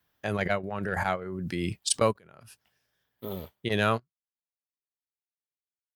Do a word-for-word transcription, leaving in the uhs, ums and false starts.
and like I wonder how it would be spoken of. Uh. You know?